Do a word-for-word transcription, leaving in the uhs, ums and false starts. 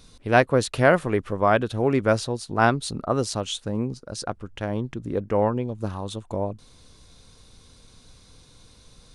He likewise carefully provided holy vessels, lamps, and other such things as appertain to the adorning of the house of God.